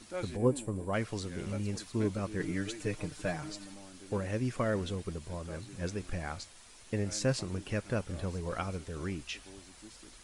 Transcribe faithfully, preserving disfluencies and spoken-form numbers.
The bullets from the rifles of the Indians flew about their ears thick and fast, for a heavy fire was opened upon them as they passed, and incessantly kept up until they were out of their reach.